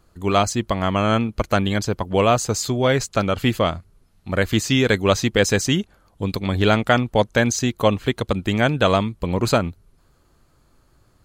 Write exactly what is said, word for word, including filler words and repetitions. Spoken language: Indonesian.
regulasi pengamanan pertandingan sepak bola sesuai standar FIFA, merevisi regulasi P S S I untuk menghilangkan potensi konflik kepentingan dalam pengurusan.